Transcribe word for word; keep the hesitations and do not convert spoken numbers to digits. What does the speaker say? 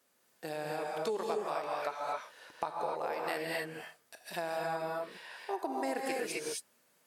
ö, turvapaikka, pakolainen. Ö, onko merkitystä